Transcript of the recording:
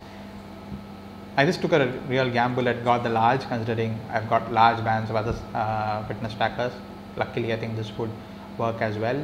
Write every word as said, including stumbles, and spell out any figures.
I just took a real gamble and got the large, considering I've got large bands of other uh, fitness trackers. Luckily, I think this would work as well.